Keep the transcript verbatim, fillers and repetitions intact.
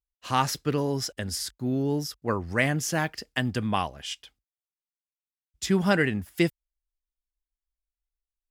Hospitals and schools were ransacked and demolished. two hundred fifty